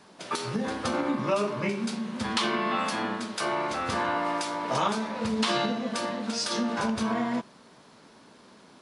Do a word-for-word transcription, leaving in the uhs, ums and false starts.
Love me. I